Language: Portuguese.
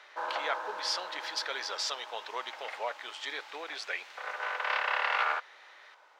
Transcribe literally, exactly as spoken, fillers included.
Que a Comissão de Fiscalização e Controle convoque os diretores da empresa.